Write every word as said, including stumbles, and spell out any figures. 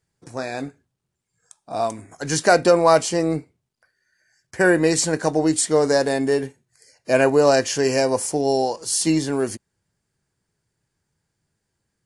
plan. Um, I just got done watching Perry Mason a couple weeks ago. That ended, and I will actually have a full season review.